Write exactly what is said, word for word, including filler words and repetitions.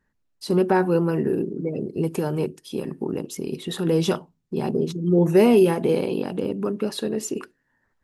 Ce n'est pas vraiment le, le- l'Internet qui est le problème, c'est, ce sont les gens. Il y a des gens mauvais, il y a des, il y a des bonnes personnes aussi.